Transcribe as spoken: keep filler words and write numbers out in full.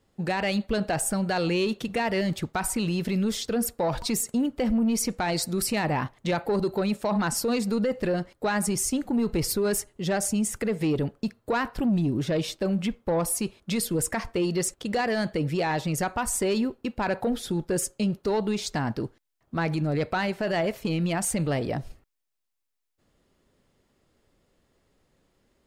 a implantação da lei que garante o passe livre nos transportes intermunicipais do Ceará. De acordo com informações do Detran, quase cinco mil pessoas já se inscreveram e quatro mil já estão de posse de suas carteiras que garantem viagens a passeio e para consultas em todo o estado. Magnólia Paiva, da F M Assembleia.